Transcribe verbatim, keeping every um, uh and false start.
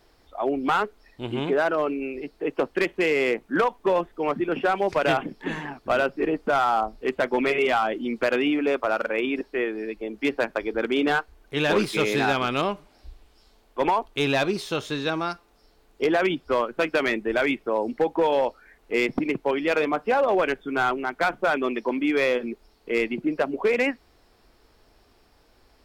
aún más, uh-huh. y quedaron est- estos trece locos, como así lo llamo, para, para hacer esta, esta comedia imperdible, para reírse desde que empieza hasta que termina. El aviso porque, se nada, llama, ¿no? ¿Cómo? El aviso se llama. El aviso, exactamente, el aviso. Un poco, eh, sin spoilear demasiado, bueno, es una, una casa en donde conviven eh, distintas mujeres,